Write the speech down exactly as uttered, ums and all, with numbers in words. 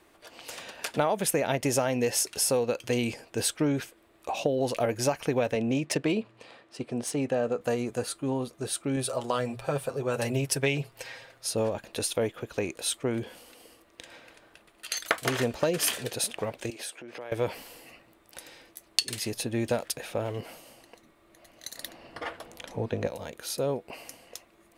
Now obviously I designed this so that the, the screw holes are exactly where they need to be. So you can see there that they, the, screws, the screws align perfectly where they need to be. So I can just very quickly screw these in place. Let me just grab the screwdriver. It's easier to do that if I'm holding it like so.